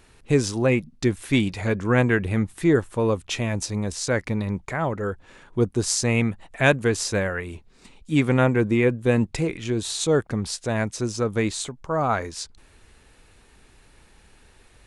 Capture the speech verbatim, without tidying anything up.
His late defeat had rendered him fearful of chancing a second encounter with the same adversary, even under the advantageous circumstances of a surprise.